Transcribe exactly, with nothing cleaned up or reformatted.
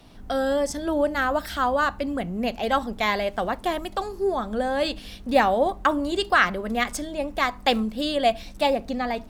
เออฉันรู้นะว่าเขาอะเป็นเหมือนเน็ตไอดอลของแกเลยแต่ว่าแกไม่ต้องห่วงเลยเดี๋ยวเอางี้ดีกว่าเดี๋ยววันนี้ฉันเลี้ยงแกเต็มที่เลยแกอยากกินอะไร